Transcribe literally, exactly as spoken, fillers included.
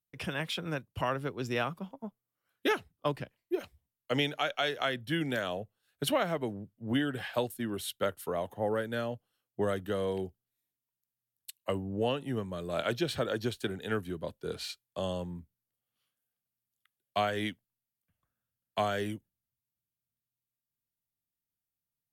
connection that part of it was the alcohol? Yeah. Okay. Yeah. I mean, I, I, I do now. That's why I have a weird, healthy respect for alcohol right now, where I go, I want you in my life. I just had, I just did an interview about this. Um, I, I,